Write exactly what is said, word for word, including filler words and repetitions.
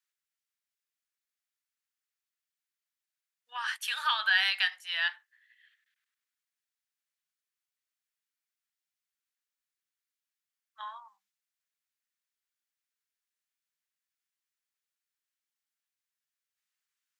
哇，挺好的哎，感觉。哦。